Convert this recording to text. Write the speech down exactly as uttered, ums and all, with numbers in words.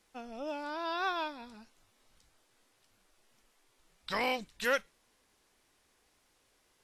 Ah. Go get